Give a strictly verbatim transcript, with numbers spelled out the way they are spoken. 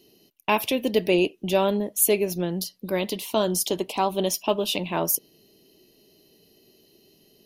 After the debate, John Sigismund granted funds to the Calvinist publishing house.